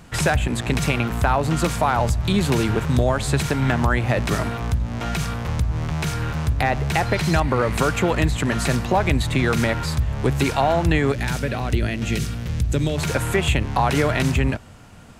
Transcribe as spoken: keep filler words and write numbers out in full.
sessions containing thousands of files easily with more system memory headroom. Add epic number of virtual instruments and plugins to your mix with the all-new Avid Audio Engine, the most efficient audio engine